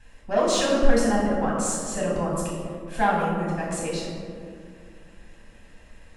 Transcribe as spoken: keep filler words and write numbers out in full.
Well, show the person up at once, said Oblonsky, frowning with vexation.